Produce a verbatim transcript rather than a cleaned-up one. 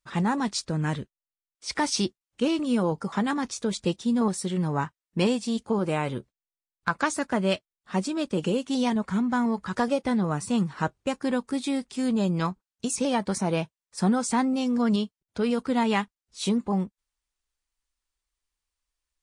花町となる。しかし、芸妓を置く花町として機能するのは明治以降である。赤坂で初めて芸妓屋の看板を掲げたのはせんはっぴゃくろくじゅうきゅうねんの伊勢屋とされ、そのさんねんごに豊倉屋、春本、